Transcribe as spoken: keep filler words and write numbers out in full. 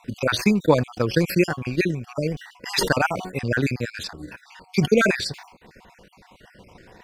y tras cinco años de ausencia, Miguel Indurain estará en la línea de salida. Titulares.